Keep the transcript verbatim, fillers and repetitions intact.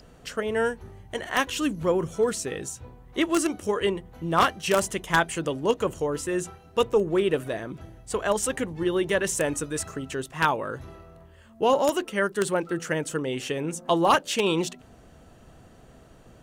trainer and actually rode horses. It was important not just to capture the look of horses, but the weight of them, so Elsa could really get a sense of this creature's power. While all the characters went through transformations, a lot changed